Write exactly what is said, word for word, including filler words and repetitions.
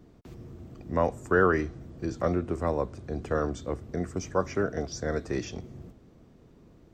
Mount Frere is underdeveloped in terms of infrastructure and sanitation.